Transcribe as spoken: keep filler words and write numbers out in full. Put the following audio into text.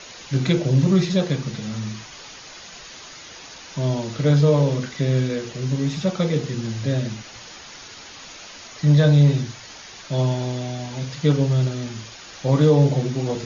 늦게 공부를 시작했거든. 어, 그래서 이렇게 공부를 시작하게 됐는데, 굉장히, 어, 어떻게 보면은 어려운 공부거든.